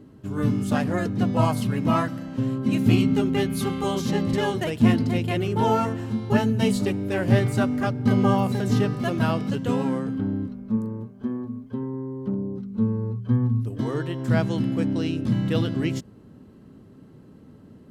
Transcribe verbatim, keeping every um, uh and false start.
Rooms, I heard the boss remark, you feed them bits of bullshit till they can't take any more. When they stick their heads up, cut them off and ship them out the door. The word, it traveled quickly till it reached